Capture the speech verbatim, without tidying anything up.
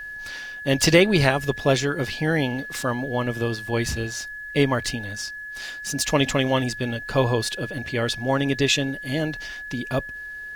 And today we have the pleasure of hearing from one of those voices, A. Martinez. Since twenty twenty-one, he's been a co-host of N P R's Morning Edition and the Up